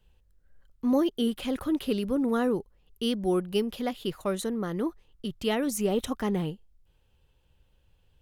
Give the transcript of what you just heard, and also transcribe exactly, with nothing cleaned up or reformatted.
মই এই খেলখন খেলিব নোৱাৰোঁ। এই ব'ৰ্ড গে'ম খেলা শেষৰজন মানুহ এতিয়া আৰু জীয়াই থকা নাই।